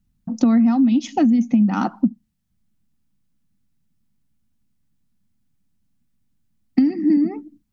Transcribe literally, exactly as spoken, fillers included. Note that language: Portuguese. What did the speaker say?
ator realmente fazia stand-up? Uhum.